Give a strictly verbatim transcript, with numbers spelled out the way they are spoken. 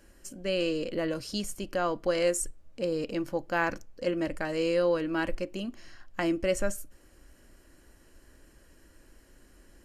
de la logística o puedes eh, enfocar el mercadeo o el marketing a empresas